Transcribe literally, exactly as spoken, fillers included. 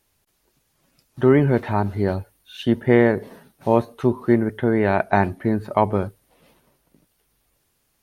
During her time here, she paid host to Queen Victoria and Prince Albert.